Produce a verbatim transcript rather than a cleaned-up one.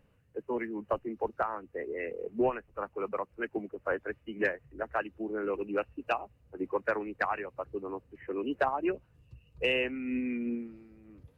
è stato un risultato importante, e buona è stata la collaborazione comunque fra le tre sigle sindacali pur nelle loro diversità, il corteo unitario ha fatto da uno striscione unitario, e, mh,